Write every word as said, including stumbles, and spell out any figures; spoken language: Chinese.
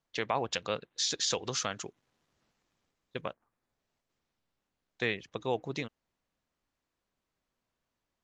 就是把我整个手手都拴住，就把对把给我固定。